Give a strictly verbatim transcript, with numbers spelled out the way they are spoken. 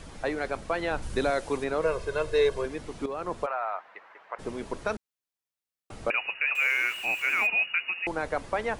hay una campaña de la Coordinadora Nacional de Movimientos Ciudadanos para, que es parte muy importante, para una campaña